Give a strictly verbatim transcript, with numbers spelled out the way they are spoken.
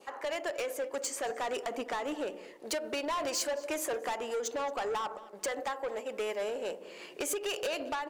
बात करें तो ऐसे कुछ सरकारी अधिकारी हैं जो बिना रिश्वत के सरकारी योजनाओं का लाभ जनता को नहीं दे रहे हैं। इसी की एक बार